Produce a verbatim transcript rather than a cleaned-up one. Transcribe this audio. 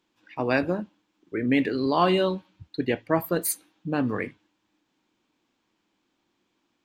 however, remained loyal to their prophet's memory.